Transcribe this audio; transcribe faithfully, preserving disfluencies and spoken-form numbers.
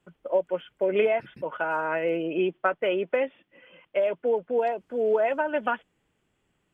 όπως πολύ εύστοχα είπατε, είπες, που, που, που έβαλε βασικά